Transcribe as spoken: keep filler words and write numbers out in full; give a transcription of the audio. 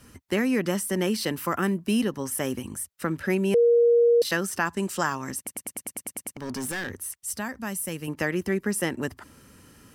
They're your destination for unbeatable savings, from premium show-stopping flowers, desserts. Start by saving thirty-three percent with